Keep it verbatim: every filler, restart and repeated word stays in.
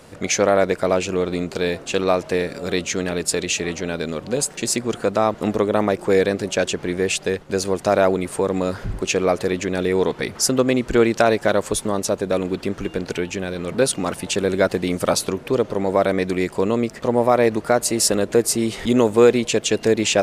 micșorarea decalajelor dintre celelalte regiuni ale țării și regiunea de nord-est și sigur că da, un program mai coerent în ceea ce privește dezvoltarea uniformă cu celelalte regiuni ale Europei. Sunt domenii prioritare care au fost nuanțate de-a lungul timpului pentru regiunea de nord-est, cum ar fi cele legate de infrastructură, promovarea mediului economic, promovarea educației, sănătății, inovării, cercetării și